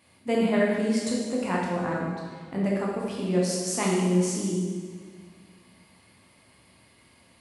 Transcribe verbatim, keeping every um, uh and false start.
Then Heracles took the cattle out, and the cup of Helios sank in the sea.